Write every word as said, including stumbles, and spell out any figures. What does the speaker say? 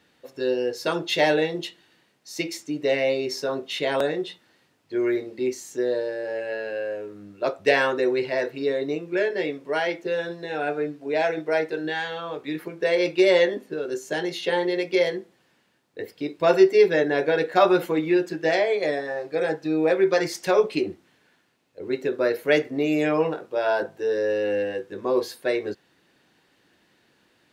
The song challenge, sixty day song challenge during this uh, lockdown that we have here in England, in Brighton. We are in Brighton now, a beautiful day again, so the sun is shining again. Let's keep positive, and I got a cover for you today. I'm gonna do Everybody's Talking, written by Fred Neil, but the, the most famous.